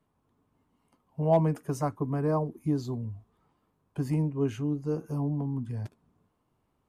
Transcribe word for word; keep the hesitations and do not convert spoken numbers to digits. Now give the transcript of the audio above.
Um homem de casaco amarelo e azul, pedindo ajuda a uma mulher.